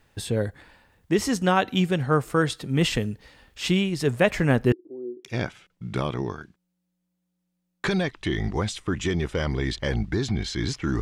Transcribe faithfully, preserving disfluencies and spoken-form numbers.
Sir, this is not even her first mission. She's a veteran at this point. F dot org. Connecting West Virginia families and businesses through